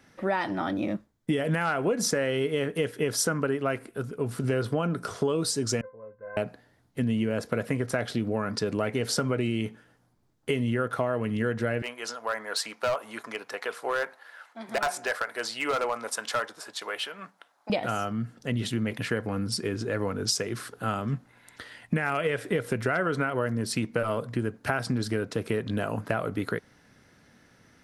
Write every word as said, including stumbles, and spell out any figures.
ratting on you. Yeah. Now I would say if, if, if somebody like if there's one close example of that in the U S, but I think it's actually warranted. Like if somebody in your car when you're driving isn't wearing their seatbelt, you can get a ticket for it. Mm-hmm. That's different because you are the one that's in charge of the situation. Yes. Um, and you should be making sure everyone's is everyone is safe. Um, now, if if the driver's not wearing their seatbelt, do the passengers get a ticket? No, that would be great.